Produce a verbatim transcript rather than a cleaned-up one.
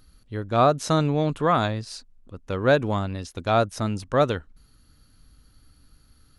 Your godson won't rise, but the red one is the godson's brother.